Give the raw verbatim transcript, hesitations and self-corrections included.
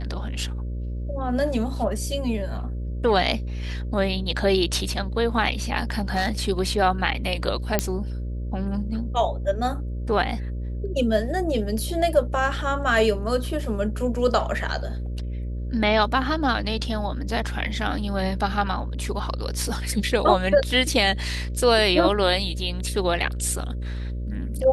都很少。哇，那你们好幸运啊！对，所以你可以提前规划一下，看看需不需要买那个快速通。好的呢。对，你们那你们去那个巴哈马有没有去什么猪猪岛啥的？没有，巴哈马那天我们在船上，因为巴哈马我们去过好多次，就是我们之前坐游轮已经去过两次了。嗯，